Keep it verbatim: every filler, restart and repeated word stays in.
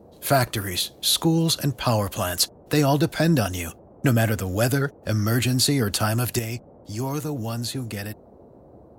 Factories, schools, and power plants, they all depend on you. No matter the weather, emergency, or time of day, you're the ones who get it